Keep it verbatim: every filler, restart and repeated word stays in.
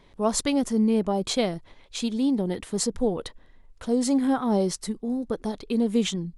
Grasping at a nearby chair, she leaned on it for support, closing her eyes to all but that inner vision.